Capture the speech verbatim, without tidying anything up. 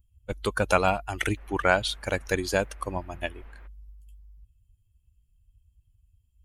L'actor català Enric Borràs caracteritzat com a Manelic.